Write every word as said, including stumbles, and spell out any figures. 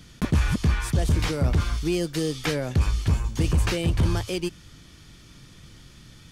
Special girl, real good girl, biggest thing in my idiot.